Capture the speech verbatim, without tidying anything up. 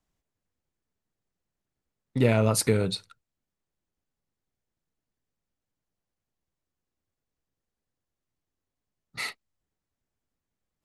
Yeah, that's good.